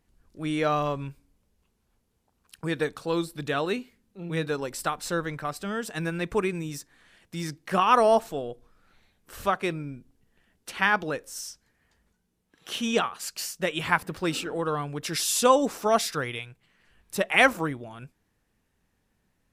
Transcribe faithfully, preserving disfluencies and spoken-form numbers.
we um we had to close the deli. Mm-hmm. We had to like stop serving customers, and then they put in these these god awful fucking tablets kiosks that you have to place your order on, which are so frustrating to everyone.